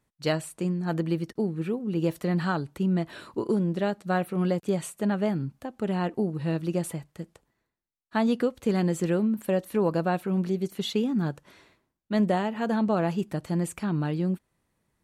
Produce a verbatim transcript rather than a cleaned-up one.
Justin hade blivit orolig efter en halvtimme och undrat varför hon lät gästerna vänta på det här ohövliga sättet. Han gick upp till hennes rum för att fråga varför hon blivit försenad, men där hade han bara hittat hennes kammarjungfru.